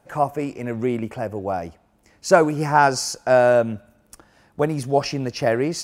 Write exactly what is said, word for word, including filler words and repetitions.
coffee in a really clever way. So he has, um, when he's washing the cherries,